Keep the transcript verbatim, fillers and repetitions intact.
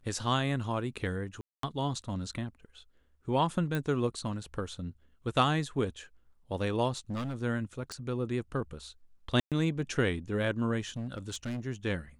His high and haughty carriage was not lost on his captors, who often bent their looks on his person with eyes which, while they lost none of their inflexibility of purpose, plainly betrayed their admiration of the stranger's daring